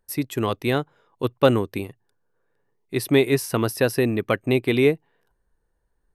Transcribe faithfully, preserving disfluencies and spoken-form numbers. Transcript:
सी चुनौतियां उत्पन्न होती हैं। इसमें इस समस्या से निपटने के लिए